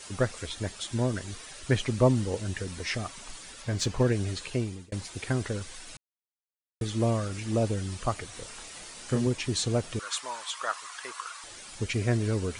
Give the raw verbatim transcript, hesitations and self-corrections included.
For breakfast next morning, Mister Bumble entered the shop, and supporting his cane against the counter, his large leathern pocketbook, from which he selected a small scrap of paper, which he handed over to